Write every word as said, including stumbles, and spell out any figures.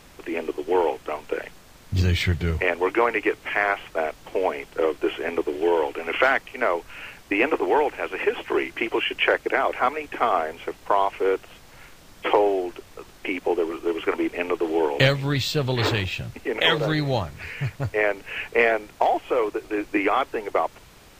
with the end of the world, don't they? Yeah, they sure do. And we're going to get past that point of this end of the world. And in fact, you know, the end of the world has a history. People should check it out. How many times have prophets told people there was there was going to be an end of the world? Every civilization. You know, every one. and and also the, the the odd thing about